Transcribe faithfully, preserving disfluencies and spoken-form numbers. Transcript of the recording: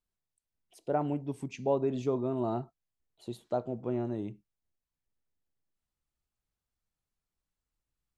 Esperar muito do futebol deles jogando lá. Não sei se tu tá acompanhando aí.